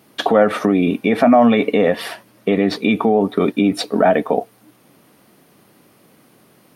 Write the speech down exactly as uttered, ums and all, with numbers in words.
square free if and only if it is equal to its radical.